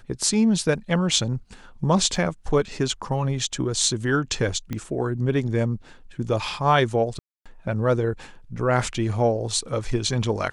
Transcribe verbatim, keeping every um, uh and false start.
It seems that Emerson must have put his cronies to a severe test before admitting them to the high vault and rather draughty halls of his intellect.